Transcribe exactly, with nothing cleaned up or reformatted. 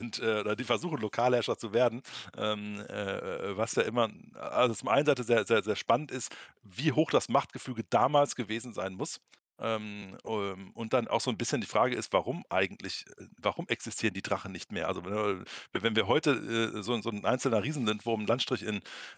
Und, äh, oder die versuchen, Lokalherrscher zu werden, ähm, äh, was ja immer also zum einen Seite sehr sehr sehr spannend ist, wie hoch das Machtgefüge damals gewesen sein muss. Ähm, ähm, und dann auch so ein bisschen die Frage ist, warum eigentlich äh, warum existieren die Drachen nicht mehr? Also, äh, wenn wir heute, äh, so 'n so 'n einzelner Riesen sind, wo im Landstrich in